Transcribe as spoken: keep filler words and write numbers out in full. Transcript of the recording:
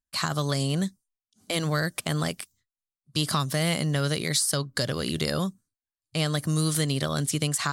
have a lane in work and like be confident and know that you're so good at what you do and like move the needle and see things happen